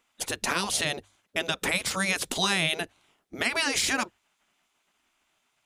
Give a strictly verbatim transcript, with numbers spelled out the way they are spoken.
to Towson in the Patriots plane. Maybe they should have